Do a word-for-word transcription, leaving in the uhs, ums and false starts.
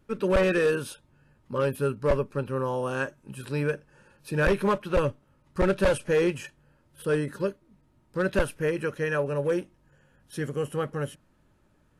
it the way it is. Mine says Brother Printer and all that. Just leave it. See, now you come up to the printer test page. So you click printer test page. Okay, now we're going to wait. See if it goes to my printer.